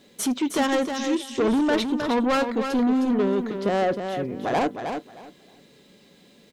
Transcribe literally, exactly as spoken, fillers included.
Si tu t'arrêtes juste sur l'image qui te renvoie que t'es nul, que t'as, tu, voilà,